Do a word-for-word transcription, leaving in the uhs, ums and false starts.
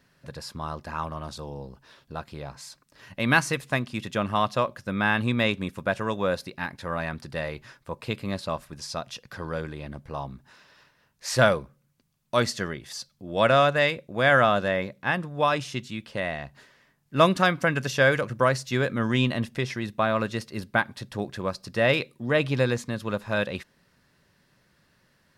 that a smile down on us all. Lucky us. A massive thank you to John Hartock, the man who made me, for better or worse, the actor I am today, for kicking us off with such Carolian aplomb. So, oyster reefs. What are they? Where are they? And why should you care? Longtime friend of the show, Doctor Bryce Stewart, marine and fisheries biologist, is back to talk to us today. Regular listeners will have heard a